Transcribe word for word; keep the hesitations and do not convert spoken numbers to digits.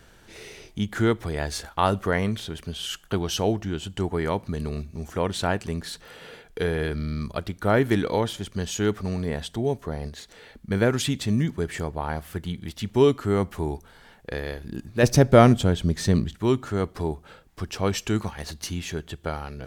I kører på jeres eget brand, så hvis man skriver sovedyr, så dukker I op med nogle, nogle flotte sitelinks. Øhm, og det gør I vel også, hvis man søger på nogle af jeres store brands. Men hvad vil du sige til en ny webshop-ejer? Fordi hvis de både kører på, øh, lad os tage børnetøj som eksempel, hvis de både kører på, på tøjstykker, altså t-shirt til børn,